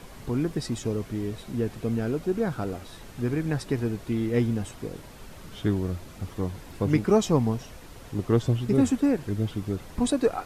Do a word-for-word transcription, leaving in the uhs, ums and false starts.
Πολύ λέτε σε ισορροπίες, γιατί το μυαλό του δεν πρέπει να χαλάσει. Δεν πρέπει να σκέφτεται ότι έγινα σουτέρ. Σίγουρα αυτό. Μικρός όμως. Μικρός ήταν σουτέρ. Ήταν σουτέρ. Πώς θα το...